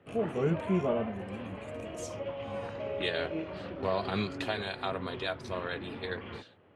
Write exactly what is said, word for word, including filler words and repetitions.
더 넓히 말하는 거네. Yeah. Well, I'm kind of out of my depth already here.